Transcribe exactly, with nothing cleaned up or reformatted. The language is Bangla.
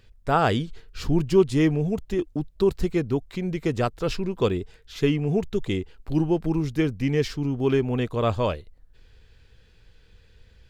তাই, সূর্য যে মুহূর্তে উত্তর থেকে দক্ষিণ দিকে যাত্রা শুরু করে, সেই মুহূর্তকে পূর্বপুরুষদের দিনের শুরু বলে মনে করা হয়।